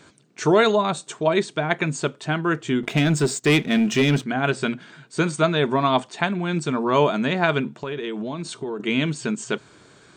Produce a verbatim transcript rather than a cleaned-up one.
Troy lost twice back in September to Kansas State and James Madison. Since then, they've run off ten wins in a row, and they haven't played a one-score game since September.